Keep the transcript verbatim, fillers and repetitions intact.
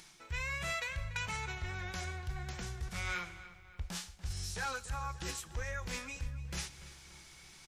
Shallow talk is where we meet.